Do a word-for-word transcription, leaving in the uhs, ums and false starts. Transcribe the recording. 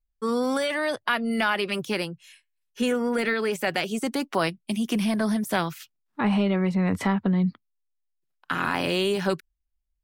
Literally, I'm not even kidding. He literally said that. He's a big boy and he can handle himself. I hate everything that's happening. I hope